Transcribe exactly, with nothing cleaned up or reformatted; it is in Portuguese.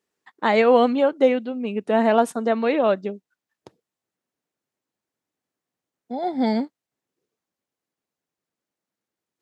Ah, eu amo e odeio o domingo, tenho uma relação de amor e ódio. Uhum.